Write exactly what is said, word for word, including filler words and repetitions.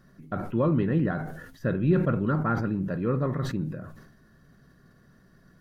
Actualment aïllat, servia per donar pas a l'interior del recinte.